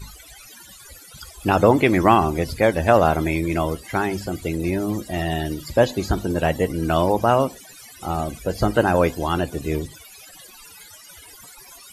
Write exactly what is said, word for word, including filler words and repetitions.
Now, don't get me wrong, it scared the hell out of me, you know, trying something new, and especially something that I didn't know about, uh, but something I always wanted to do.